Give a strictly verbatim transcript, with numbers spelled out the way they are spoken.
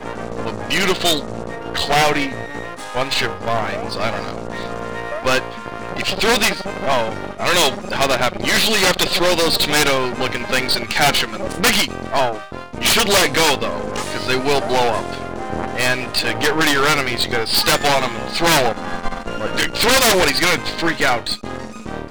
a beautiful, cloudy bunch of vines. I don't know. But if you throw these... Oh, I don't know how that happened. Usually you have to throw those tomato-looking things and catch them. And Mickey! Oh, you should let go, though, because they will blow up. And to get rid of your enemies, you gotta step on them and throw them. Like, dude, throw that one, he's gonna freak out.